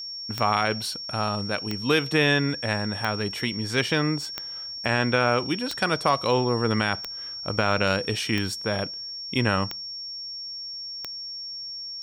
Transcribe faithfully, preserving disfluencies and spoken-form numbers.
vibes uh, that we've lived in and how they treat musicians. And uh, we just kind of talk all over the map about uh, issues that, you know,